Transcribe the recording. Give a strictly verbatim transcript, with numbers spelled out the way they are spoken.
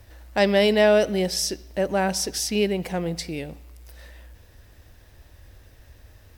I may now at least at last succeed in coming to you.